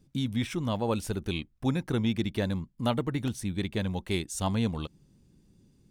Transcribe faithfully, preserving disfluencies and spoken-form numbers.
ഈ വിഷു നവവത്സരത്തിൽ പുനഃക്രമീകരിക്കാനും നടപടികൾ സ്വീകരിക്കാനുമൊക്കെ സമയമുള്ളത്.